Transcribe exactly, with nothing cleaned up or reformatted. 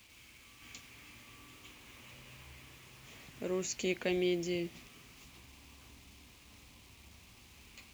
русские комедии